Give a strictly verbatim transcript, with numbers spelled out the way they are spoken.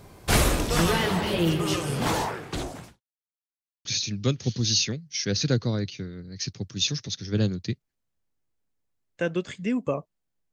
Rampage. C'est une bonne proposition. Je suis assez d'accord avec, euh, avec cette proposition. Je pense que je vais la noter. T'as d'autres idées ou pas?